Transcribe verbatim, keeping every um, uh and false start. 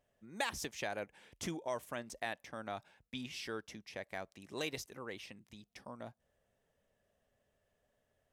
Massive shout out to our friends at Tourna. Be sure to check out the latest iteration, the Tourna